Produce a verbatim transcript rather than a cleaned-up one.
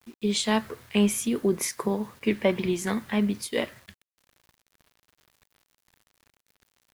Il échappe ainsi au discours culpabilisant habituel.